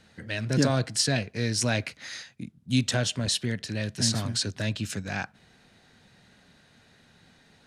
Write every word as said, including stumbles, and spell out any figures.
man. That's yeah. all I could say is like, you touched my spirit today with the Thanks, song. Man. So thank you for that.